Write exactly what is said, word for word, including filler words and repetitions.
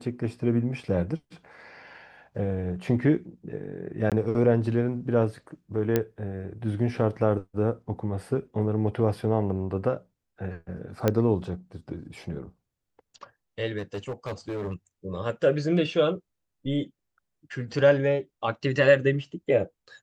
gerçekleştirebilmişlerdir. E, çünkü e, yani öğrencilerin birazcık böyle e, düzgün şartlarda okuması onların motivasyonu anlamında da e, faydalı olacaktır diye düşünüyorum. Elbette çok katılıyorum buna. Hatta bizim de şu an bir kültürel ve aktiviteler demiştik ya.